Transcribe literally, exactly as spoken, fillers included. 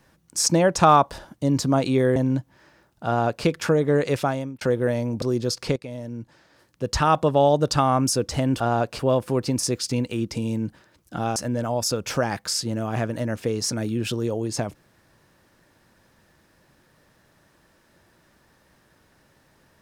snare top into my ear, and uh, kick trigger if I am triggering, really just kick in the top of all the toms, so ten, uh, twelve, fourteen, sixteen, eighteen, uh, and then also tracks. You know, I have an interface, and I usually always have